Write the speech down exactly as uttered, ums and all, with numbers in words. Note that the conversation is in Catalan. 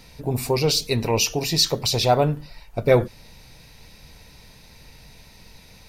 confoses entre les cursis que passejaven a peu.